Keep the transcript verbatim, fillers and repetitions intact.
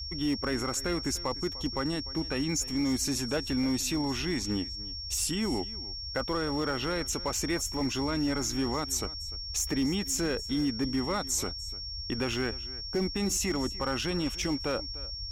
Многие произрастают из попытки понять ту таинственную созидательную силу жизни, силу, которая выражается посредством желания развиваться, стремиться и добиваться, и даже компенсировать поражение в чем-то